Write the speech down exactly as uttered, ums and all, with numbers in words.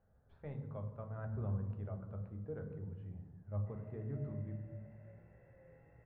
Fényt kaptam, már tudom, hogy ki rakta ki. Török Józsi rakott ki egy YouTube